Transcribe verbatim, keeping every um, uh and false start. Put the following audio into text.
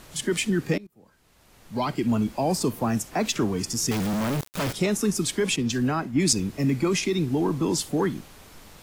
subscription you're paying for. Rocket Money also finds extra ways to save you money by canceling subscriptions you're not using and negotiating lower bills for you.